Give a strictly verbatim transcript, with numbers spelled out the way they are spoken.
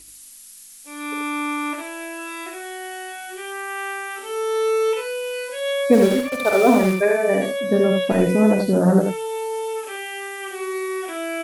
Siento que escuchar a la gente de, de los países o de las ciudades a las